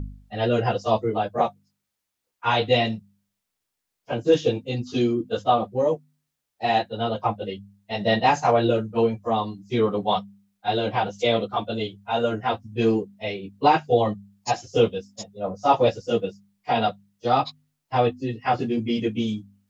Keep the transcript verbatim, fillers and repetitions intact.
and I learned how to solve real-life problems. I then transitioned into the startup world at another company. And then that's how I learned going from zero to one. I learned how to scale the company. I learned how to build a platform as a service, and, you know, software as a service kind of job, how it do, how to do B two B